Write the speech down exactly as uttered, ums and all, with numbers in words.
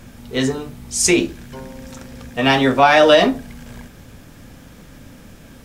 is in C. And on your violin,